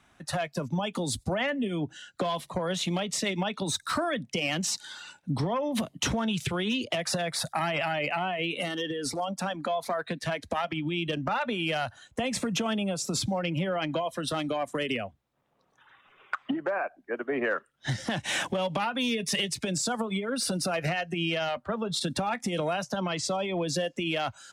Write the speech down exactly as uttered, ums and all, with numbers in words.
Of Michael's brand new golf course. You might say Michael's current dance, Grove twenty-three X X I I I, and it is longtime golf architect Bobby Weed. And Bobby, uh, thanks for joining us this morning here on Golfers on Golf Radio. You bet. Good to be here. Well, Bobby, it's it's been several years since I've had the uh, privilege to talk to you. The last time I saw you was at the uh,